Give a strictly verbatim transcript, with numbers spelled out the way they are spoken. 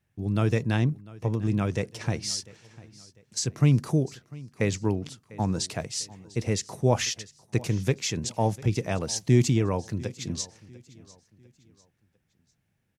will know that name, probably know that case. The Supreme Court has ruled on this case. It has quashed the convictions of Peter Ellis, thirty-year-old convictions.